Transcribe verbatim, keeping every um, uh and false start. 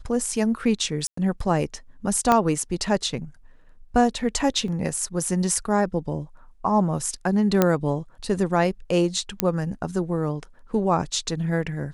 helpless young creatures in her plight must always be touching. But her touchingness was indescribable, almost unendurable to the ripe, aged woman of the world who watched and heard her.